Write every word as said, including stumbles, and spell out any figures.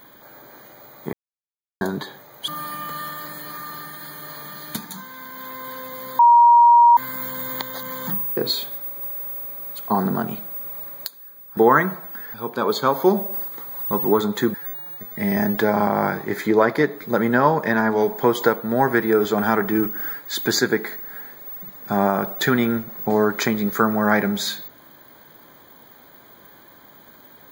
And this. It's on the money. Boring? I hope that was helpful. Hope it wasn't too. And uh, if you like it, let me know, and I will post up more videos on how to do specific uh, tuning or changing firmware items.